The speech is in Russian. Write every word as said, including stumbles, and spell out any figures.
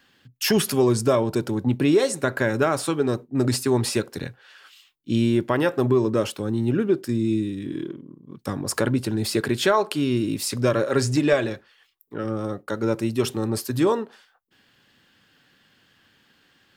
чувствовалась, да, вот эта вот неприязнь такая, да, особенно на гостевом секторе. И понятно было, да, что они не любят, и там оскорбительные все кричалки, и всегда разделяли, когда ты идешь на, на стадион.